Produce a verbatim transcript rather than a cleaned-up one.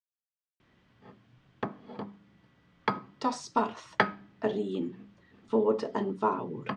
Dosbarth yr un, fod yn fawr.